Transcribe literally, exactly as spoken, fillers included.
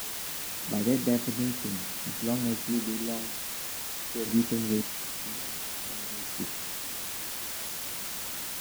By that definition, as long as you belong to a given race,